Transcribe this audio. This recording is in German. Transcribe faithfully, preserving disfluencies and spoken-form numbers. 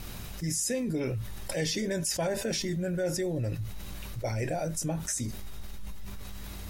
Die Single erschien in zwei verschiedenen Versionen, beide als Maxi.